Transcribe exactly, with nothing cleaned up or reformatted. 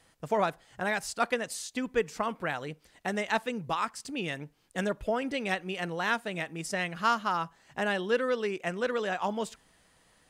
the four oh five, and I got stuck in that stupid Trump rally, and they effing boxed me in, and they're pointing at me and laughing at me, saying, ha ha, and I literally, and literally, I almost